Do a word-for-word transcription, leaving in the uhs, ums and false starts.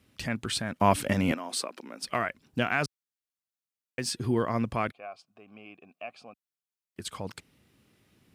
ten percent off any and all supplements. All right. Now, as guys who are on the podcast, they made an excellent, it's called